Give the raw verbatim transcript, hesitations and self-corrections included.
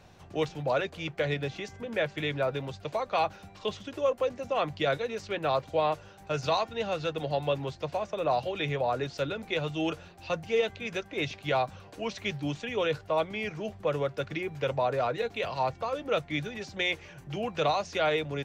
उर्स मुबारक की पहली नशिस्त में महफिल मिलाद मुस्तफ़ा का ख़ुसूसी तौर पर इंतजाम किया गया, जिसमें नात ख्वां हजरात ने हजरत मोहम्मद मुस्तफ़ा सल्लल्लाहु अलैहि वसल्लम के हजूर हदिया अक़ीदत पेश किया। उर्स की दूसरी और इख्तामी रूह परवर तकरीब दरबार आलिया के अहाता में मुनक़्क़िद हुई, जिसमें दूर दराज से आए